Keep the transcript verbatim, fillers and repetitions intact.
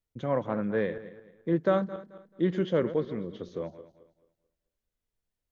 신청하러 가는데 일단 일 초 차이로 버스를 놓쳤어.